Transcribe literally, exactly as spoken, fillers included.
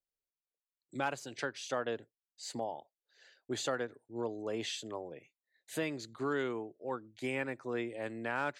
Madison Church started small. We started relationally. Things grew organically and naturally